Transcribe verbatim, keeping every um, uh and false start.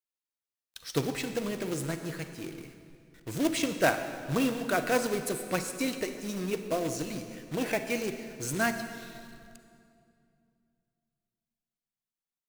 что, в общем-то, мы этого знать не хотели. В общем-то, мы ему, оказывается, в постель-то и не ползли. Мы хотели знать